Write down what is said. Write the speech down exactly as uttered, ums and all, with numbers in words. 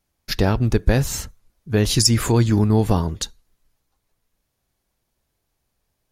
Sterbende Beth, welche sie vor Juno warnt.